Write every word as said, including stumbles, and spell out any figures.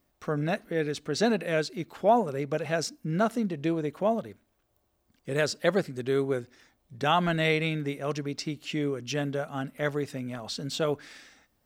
it is presented as equality, but it has nothing to do with equality. It has everything to do with dominating the L G B T Q agenda on everything else. And so